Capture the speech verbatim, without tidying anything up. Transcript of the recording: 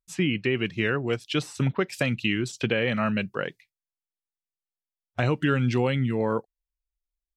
C, David here with just some quick thank yous today in our mid-break. I hope you're enjoying your